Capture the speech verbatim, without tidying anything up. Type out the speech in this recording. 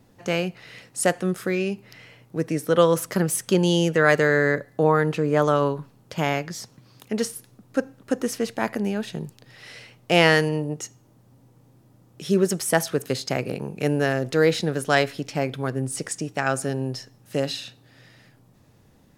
day, set them free with these little kind of skinny, they're either orange or yellow tags, and just put put this fish back in the ocean. And he was obsessed with fish tagging. In the duration of his life, he tagged more than sixty thousand fish.